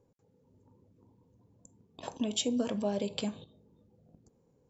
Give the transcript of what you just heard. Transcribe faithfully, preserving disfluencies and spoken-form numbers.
включи барбарики